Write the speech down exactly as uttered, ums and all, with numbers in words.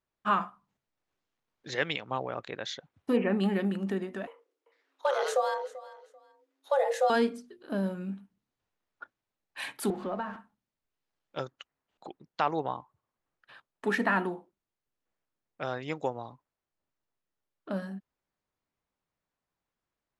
啊。人名吗？我要给的是。对，人名人名，对对对。或者说或者说，嗯，组合吧。呃，国大陆吗？不是大陆。呃，英国吗？嗯。